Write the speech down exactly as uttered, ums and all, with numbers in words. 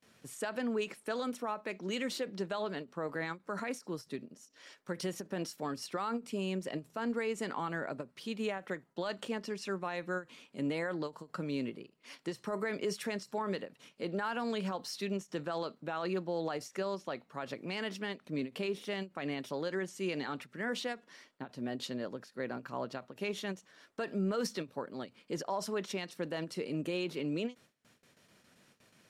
a seven-week philanthropic leadership development program for high school students. Participants form strong teams and fundraise in honor of a pediatric blood cancer survivor in their local community. This program is transformative. It not only helps students develop valuable life skills like project management, communication, financial literacy, and entrepreneurship, not to mention it looks great on college applications, but most importantly, is also a chance for them to engage in meaningful